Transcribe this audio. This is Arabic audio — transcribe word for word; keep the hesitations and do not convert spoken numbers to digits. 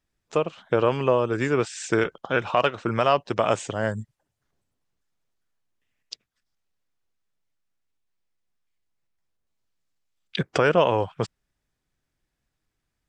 اكتر. هي رملة لذيذة بس الحركة في الملعب تبقى اسرع يعني. الطايرة اه بس.